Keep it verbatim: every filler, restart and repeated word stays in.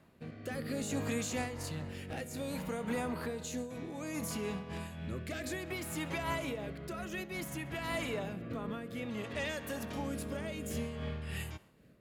Так хочу кричать, от своих проблем хочу уйти. Но как же без тебя я, кто же без тебя я? Помоги мне этот путь пройти.